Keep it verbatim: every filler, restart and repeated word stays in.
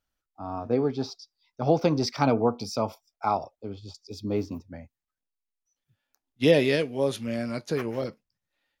Uh, they were just the whole thing just kind of worked itself out. It was just it's amazing to me. Yeah, yeah, it was, man. I tell you what,